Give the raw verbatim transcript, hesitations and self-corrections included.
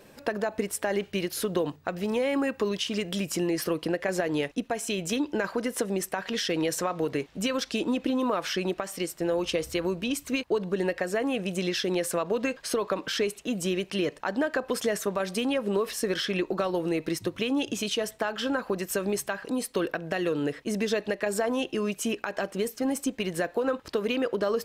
Тогда предстали перед судом. Обвиняемые получили длительные сроки наказания и по сей день находятся в местах лишения свободы. Девушки, не принимавшие непосредственного участия в убийстве, отбыли наказание в виде лишения свободы сроком шесть и девять лет. Однако после освобождения вновь совершили уголовные преступления и сейчас также находятся в местах не столь отдаленных. Избежать наказания и уйти от ответственности перед законом в то время удалось